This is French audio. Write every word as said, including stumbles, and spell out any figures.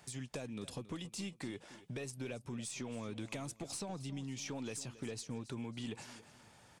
Résultat de notre politique, baisse de la pollution de quinze pour cent, diminution de la circulation automobile